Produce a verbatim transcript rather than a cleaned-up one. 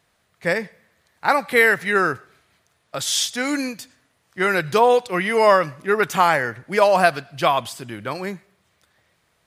Okay? I don't care if you're a student, you're an adult, or you are, you're retired. We all have jobs to do, don't we?